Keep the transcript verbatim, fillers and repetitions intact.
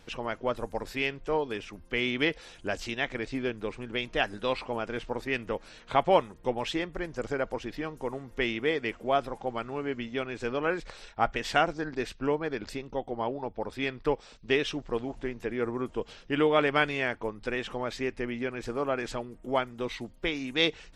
tres coma cuatro por ciento de su P I B. La China ha crecido en dos mil veinte al dos coma tres por ciento. Japón, como siempre, en tercera posición con un P I B de cuatro coma nueve billones de dólares, a pesar del desplome del cinco coma uno por ciento de su Producto Interior Bruto. Y luego Alemania con tres coma siete billones de dólares, aun cuando su P I B